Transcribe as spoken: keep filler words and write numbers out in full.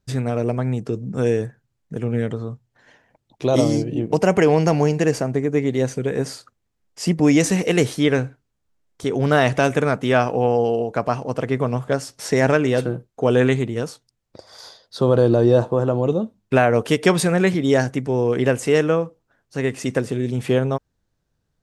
Dimensionar la magnitud de- del universo. Claro, Y y, otra pregunta muy interesante que te quería hacer es, si pudieses elegir que una de estas alternativas o capaz otra que conozcas sea realidad, sí. ¿cuál elegirías? Sobre la vida después de la muerte. Claro, ¿qué, qué opción elegirías? Tipo, ir al cielo, o sea, que exista el cielo y el infierno.